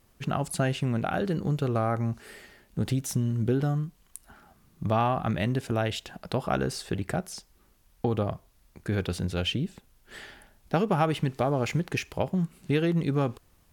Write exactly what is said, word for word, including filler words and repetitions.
Aufzeichnungen und all den Unterlagen, Notizen, Bildern, war am Ende vielleicht doch alles für die Katz oder gehört das ins Archiv? Darüber habe ich mit Barbara Schmidt gesprochen. Wir reden über